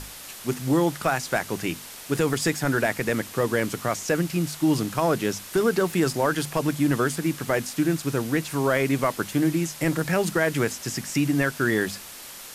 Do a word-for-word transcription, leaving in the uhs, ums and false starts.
With world-class faculty, with over six hundred academic programs across seventeen schools and colleges, Philadelphia's largest public university provides students with a rich variety of opportunities and propels graduates to succeed in their careers.